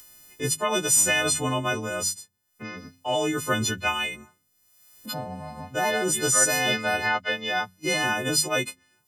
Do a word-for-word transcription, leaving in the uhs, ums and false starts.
It's probably the saddest one on my list. All your friends are dying. Aww. That yeah, is the sad thing that happened, yeah. Yeah, it's like,